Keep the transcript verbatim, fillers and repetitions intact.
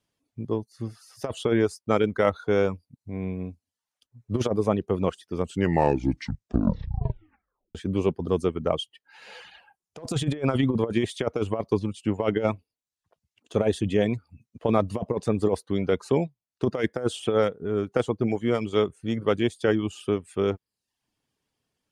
bo zawsze jest na rynkach mm, duża doza niepewności, to znaczy nie ma rzeczy pewnych. Się dużo po drodze wydarzyć. To, co się dzieje na WIG dwadzieścia, też warto zwrócić uwagę. Wczorajszy dzień, ponad dwa procent wzrostu indeksu. Tutaj też, też o tym mówiłem, że WIG dwadzieścia już w